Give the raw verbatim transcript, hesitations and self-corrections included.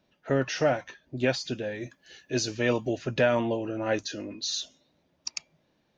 Her track "Yesterday" is available for download on iTunes.